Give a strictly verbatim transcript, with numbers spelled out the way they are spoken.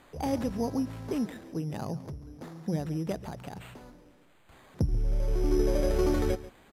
edge of what we think we know, wherever you get podcasts.